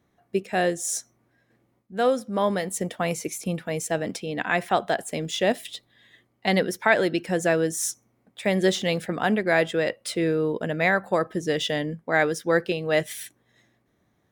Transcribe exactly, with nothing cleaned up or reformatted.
because those moments in twenty sixteen, twenty seventeen, I felt that same shift. And it was partly because I was transitioning from undergraduate to an AmeriCorps position where I was working with